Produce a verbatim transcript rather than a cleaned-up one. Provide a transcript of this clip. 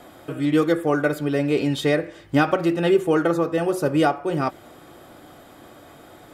video के folders मिलेंगे, इन share, यहाँ पर जितने भी फोल्डर्स होते हैं वो सभी आपको यहाँ